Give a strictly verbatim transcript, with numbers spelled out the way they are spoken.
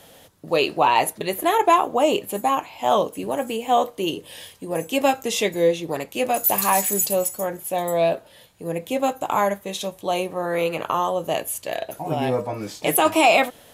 weight-wise. But it's not about weight. It's about health. You want to be healthy. You want to give up the sugars. You want to give up the high fructose corn syrup. You want to give up the artificial flavoring and all of that stuff. I want to give up on this. It's okay. Every